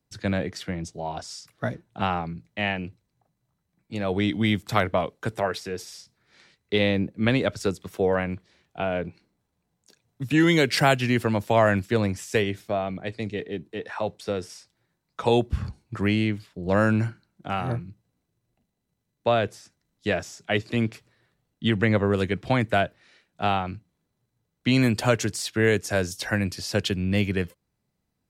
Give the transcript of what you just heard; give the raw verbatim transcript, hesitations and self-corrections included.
is going to experience loss. Right. Um, and, you know, we, we've talked about catharsis in many episodes before, and uh, viewing a tragedy from afar and feeling safe, um, I think it, it, it helps us cope, grieve, learn. Um, yeah. But, yes, I think you bring up a really good point that um, being in touch with spirits has turned into such a negative